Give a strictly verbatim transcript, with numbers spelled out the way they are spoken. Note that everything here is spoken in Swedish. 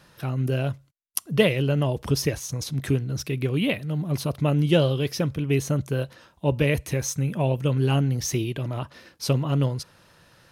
delen av processen som kunden ska gå igenom. Alltså att man gör exempelvis inte A B-testning av de landningssidorna som annons.